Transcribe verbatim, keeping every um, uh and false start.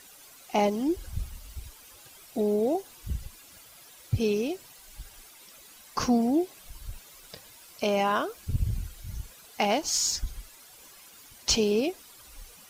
N O P Q R S T